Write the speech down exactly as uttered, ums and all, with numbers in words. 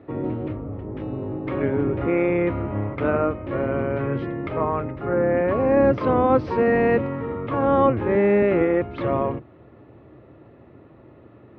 Through him the first fond prayers are said, our lips of